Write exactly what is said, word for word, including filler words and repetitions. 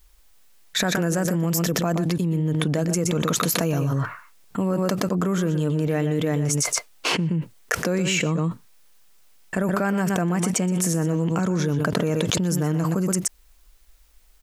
Шаг назад, и монстры падают именно туда, где я только что стояла. Вот так погружение в нереальную реальность. Кто еще? Рука на автомате тянется за новым оружием, которое я точно знаю находится.